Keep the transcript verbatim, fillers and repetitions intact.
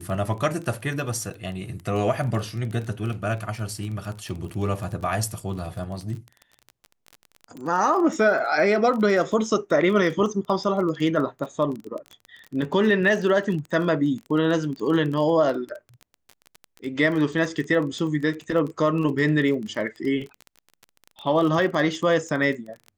فانا فكرت التفكير ده، بس يعني انت لو واحد برشلوني بجد هتقولك بقالك عشر سنين ما خدتش البطوله، فهتبقى عايز تاخدها، فاهم قصدي؟ ما اه بس هي برضه هي فرصة، تقريبا هي فرصة محمد صلاح الوحيدة اللي هتحصل له دلوقتي. ان كل الناس دلوقتي مهتمة بيه، كل الناس بتقول ان هو ال- الجامد، وفي ناس كتيرة بتشوف فيديوهات كتيرة بتقارنه بهنري ومش عارف ايه. هو الهايب عليه شوية السنة دي يعني.